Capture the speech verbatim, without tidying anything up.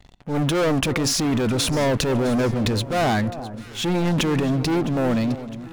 When Durham took his seat at a small table and opened his bag, she entered in deep mourning